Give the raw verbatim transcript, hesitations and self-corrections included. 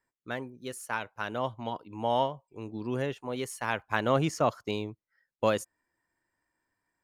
من یه سرپناه ما ما اون گروهش ما یه سرپناهی ساختیم با